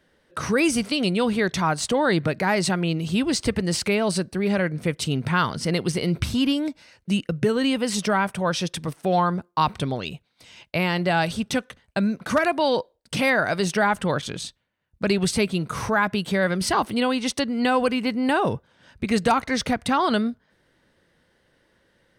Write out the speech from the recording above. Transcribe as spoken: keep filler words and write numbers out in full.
Crazy thing, and you'll hear Todd's story, but guys, I mean, he was tipping the scales at three hundred fifteen pounds, and it was impeding the ability of his draft horses to perform optimally. And uh, he took incredible care of his draft horses, but he was taking crappy care of himself. And, you know, he just didn't know what he didn't know, because doctors kept telling him,